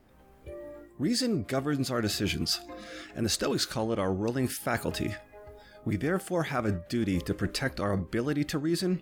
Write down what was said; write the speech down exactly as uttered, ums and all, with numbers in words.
Reason governs our decisions, and the Stoics call it our ruling faculty. We therefore have a duty to protect our ability to reason